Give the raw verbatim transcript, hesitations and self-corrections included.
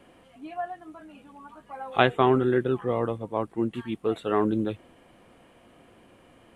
I found a little crowd of about twenty people surrounding the